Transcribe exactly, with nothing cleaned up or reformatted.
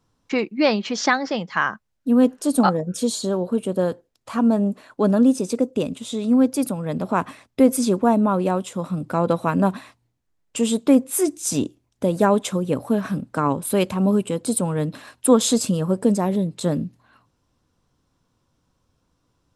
去愿意去相信他。因为这种人，其实我会觉得他们，我能理解这个点，就是因为这种人的话，对自己外貌要求很高的话，那就是对自己的要求也会很高，所以他们会觉得这种人做事情也会更加认真。